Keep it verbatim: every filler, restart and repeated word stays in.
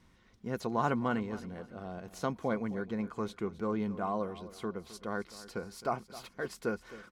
Yeah, it's a lot of money, isn't it? Uh, at some point, when you're getting close to a billion dollars, it sort of starts to stop, starts to